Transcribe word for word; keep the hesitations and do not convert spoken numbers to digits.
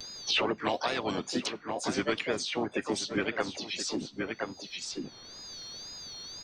Sur le plan aéronautique, ces évacuations étaient considérées comme difficiles.